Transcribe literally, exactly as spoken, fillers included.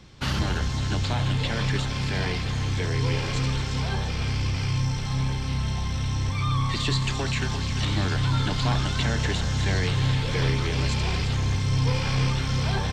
Murder. No Platinum characters, very, very realistic. It's just torture and murder. No Platinum characters, very, very realistic.